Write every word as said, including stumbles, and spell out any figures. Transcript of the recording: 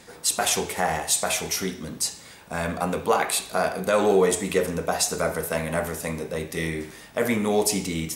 special care, special treatment. Um, and the blacks, uh, they'll always be given the best of everything, and everything that they do, every naughty deed